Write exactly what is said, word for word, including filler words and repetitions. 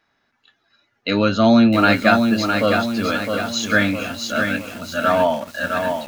It was only when I got this close to it, the strength of it was at all, at all.